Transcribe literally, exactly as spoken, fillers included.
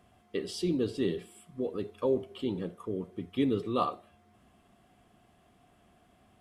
It seemed as if what the old king had called beginner's luck